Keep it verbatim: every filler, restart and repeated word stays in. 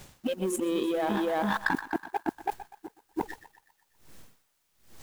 Ini sih, iya iya.